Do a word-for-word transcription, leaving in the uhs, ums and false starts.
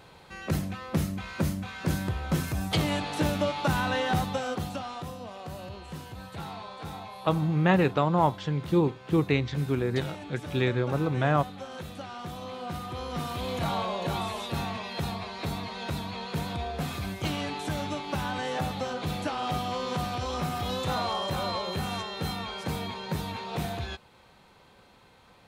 अब मैं देता हूँ ना ऑप्शन, क्यों क्यों टेंशन क्यों ले रहे ले रहे हो, मतलब मैं